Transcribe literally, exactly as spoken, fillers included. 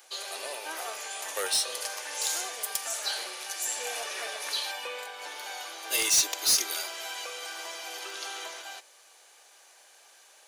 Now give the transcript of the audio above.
ano, person. Naisip ko sila.